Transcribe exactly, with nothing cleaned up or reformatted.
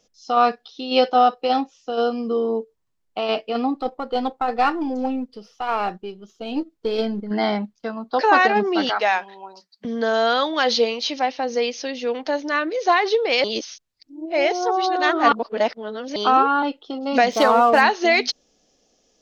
Só que eu tava pensando, é, eu não tô podendo pagar muito, sabe? Você entende, né? Que eu não tô Claro, podendo pagar amiga. muito. Não, a gente vai fazer isso juntas na amizade mesmo. Isso. Esse é o vídeo da Natália, boneca, meu nomezinho. Ai, que legal. Vai ser um prazer te